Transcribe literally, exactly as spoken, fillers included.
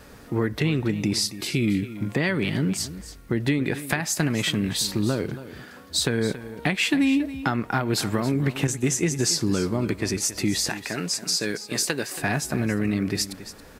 we're doing with these two variants, we're doing a fast animation slow. So actually um, I was wrong, because this is the slow one because it's two seconds. So instead of fast, I'm gonna rename this